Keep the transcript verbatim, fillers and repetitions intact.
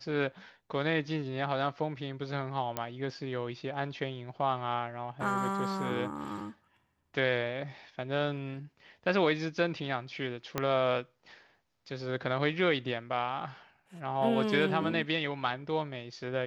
是国内近几年好像风评不是很好嘛，一个是有一些安全隐患啊，然后还有一个就是，啊，对，反正，但是我一直真挺想去的，除了就是可能会热一点吧，然后我觉得他们那嗯边有蛮多美食的。